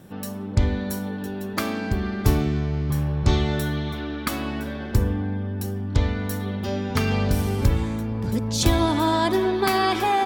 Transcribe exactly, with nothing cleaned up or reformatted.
Put your heart in my head.